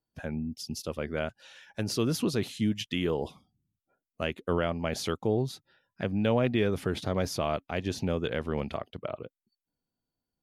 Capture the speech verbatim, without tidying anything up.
pens and stuff like that. And so this was a huge deal, like around my circles. I have no idea the first time I saw it. I just know that everyone talked about it.